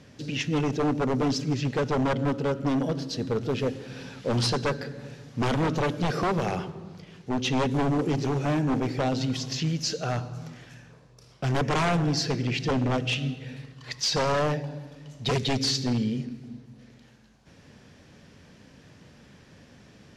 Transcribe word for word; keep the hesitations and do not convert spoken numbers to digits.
Spíš měli tomu podobenství říkat o marnotratném otci, protože on se tak marnotratně chová. Vůči jednomu i druhému vychází vstříc a, a nebrání se, když ten mladší chce dědictví.